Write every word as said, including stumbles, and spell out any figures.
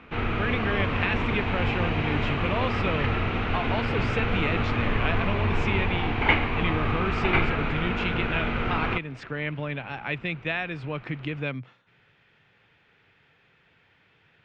Brandon Graham has to get pressure on DiNucci, but also uh, also set the edge there. I, I don't want to see any any reverses or DiNucci getting out of the pocket and scrambling. I, I think that is what could give them